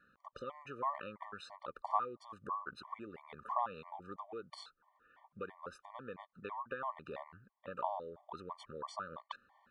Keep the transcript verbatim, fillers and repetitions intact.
A plunge of our anchor set up clouds of birds wheeling and crying over the woods. But in less than a minute they were down again, and all was once more silent.